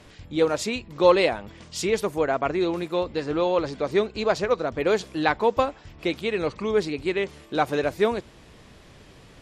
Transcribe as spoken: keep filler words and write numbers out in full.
y aún así golean. Si esto fuera partido único, desde luego la situación iba a ser otra, pero es la Copa que quieren los clubes y que quiere la Federación